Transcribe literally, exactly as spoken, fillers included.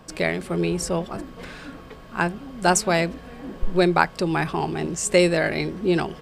It's caring for me, so I, I, that's why I went back to my home and stay there and, you know,